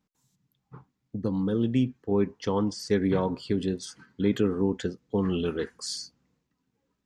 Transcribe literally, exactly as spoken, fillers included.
The melody poet John Ceiriog Hughes later wrote his own lyrics.